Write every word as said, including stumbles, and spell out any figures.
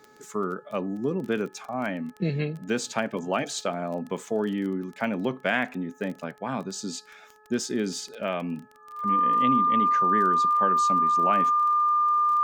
for a little bit of time, mm-hmm. this type of lifestyle before you kind of look back and you think like, wow, this is, this is, um, I mean, any, any career is a part of somebody's life.